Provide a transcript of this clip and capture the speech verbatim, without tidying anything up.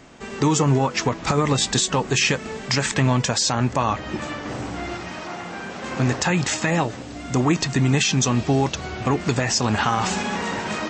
Those on watch were powerless to stop the ship drifting onto a sandbar. When the tide fell, the weight of the munitions on board broke the vessel in half.